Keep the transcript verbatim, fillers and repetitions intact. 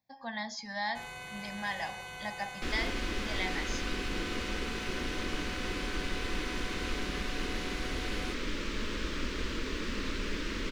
con la ciudad de Malabo, la capital de la nación.